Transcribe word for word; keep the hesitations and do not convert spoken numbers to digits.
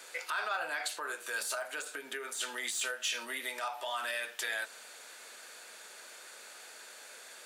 I'm not an expert at this. I've just been doing some research and reading up on it, and